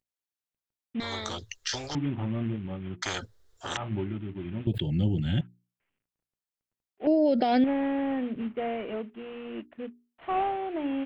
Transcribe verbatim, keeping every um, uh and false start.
아 네. 그러니까 중국인 관광객 막 이렇게 막 몰려들고 이런 것도 없나 보네. 오, 나는 이제 여기 그 타운에